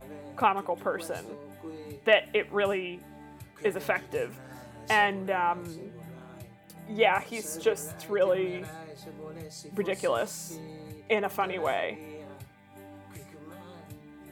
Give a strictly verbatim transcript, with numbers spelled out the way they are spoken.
comical person that it really is effective. And um, yeah, he's just really ridiculous in a funny way.